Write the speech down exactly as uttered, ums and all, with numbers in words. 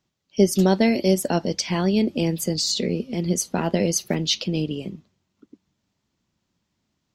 His mother is of Italian ancestry and his father is French-Canadian.